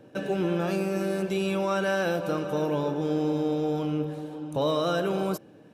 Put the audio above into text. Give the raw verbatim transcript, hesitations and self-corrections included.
لكم عندي ولا تقربون قالوا